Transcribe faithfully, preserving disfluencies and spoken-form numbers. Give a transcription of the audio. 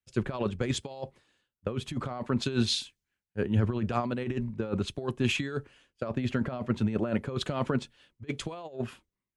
of college baseball. Those two conferences have really dominated the, the sport this year, Southeastern Conference and the Atlantic Coast Conference. Big twelve,